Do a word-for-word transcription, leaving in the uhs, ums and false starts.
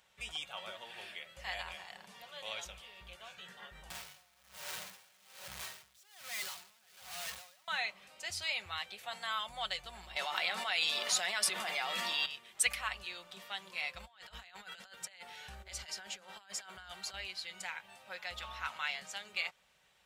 啲意頭係好好嘅。係啦係啦。咁你諗住幾多年內鋪？真係未諗，因為即係雖然話結婚啦，咁我哋都唔係話因為想有小朋友而即刻要結婚嘅，咁我哋都係因為覺得即係一齊相處好開心啦，咁所以選擇去繼續行埋人生嘅。